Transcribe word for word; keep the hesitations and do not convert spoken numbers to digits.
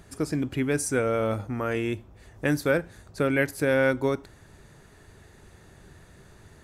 discussed in the previous uh, my answer. So let's uh, go